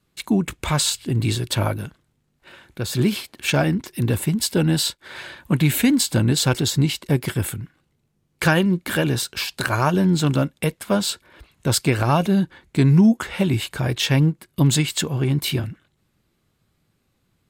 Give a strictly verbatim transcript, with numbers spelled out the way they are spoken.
gut passt in diese Tage. Das Licht scheint in der Finsternis, und die Finsternis hat es nicht ergriffen. Kein grelles Strahlen, sondern etwas, das gerade genug Helligkeit schenkt, um sich zu orientieren.